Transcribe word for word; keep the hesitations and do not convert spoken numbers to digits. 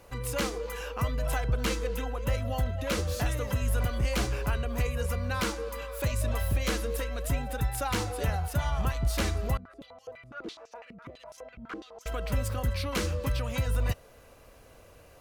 I'm the type of nigga do what they won't do. That's the reason I'm here, and them haters I'm not. Facing my fears and take my team to the top. Yeah. Mic check one. My dreams come true. Put your hands in the